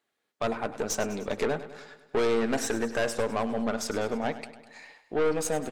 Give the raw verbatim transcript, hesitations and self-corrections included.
ولا حد مثلا يبقى كده، ونفس اللي انت عايز تقعد معاهم هم نفس اللي هيقعدوا معاك، ومثلا